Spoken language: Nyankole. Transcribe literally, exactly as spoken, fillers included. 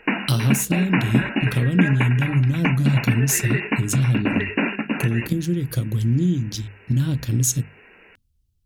Aha sande nkaba ninyenda munonga aha kanisa nze aha mirimo kwonka enjura ekagwa nyingi n'aha kanisa